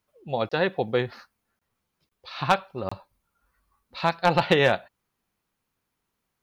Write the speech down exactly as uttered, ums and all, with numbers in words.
หมอจะให้ผมไป พักเหรอ พักอะไรอะ?